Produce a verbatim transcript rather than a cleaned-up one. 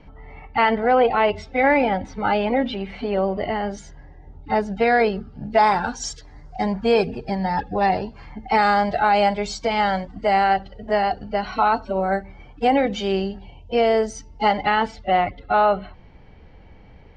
And really, I experience my energy field as, as very vast and big in that way. And I understand that the, the Hathor energy is an aspect of